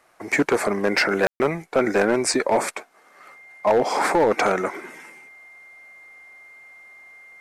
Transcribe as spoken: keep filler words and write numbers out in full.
Computer von Menschen lernen, dann lernen sie oft auch Vorurteile.